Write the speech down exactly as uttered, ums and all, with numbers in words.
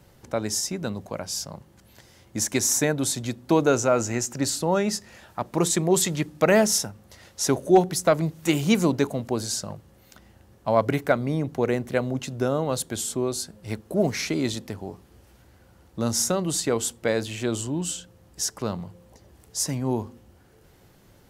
fortalecida no coração. Esquecendo-se de todas as restrições, aproximou-se depressa. Seu corpo estava em terrível decomposição. Ao abrir caminho por entre a multidão, as pessoas recuam cheias de terror. Lançando-se aos pés de Jesus, exclama: Senhor,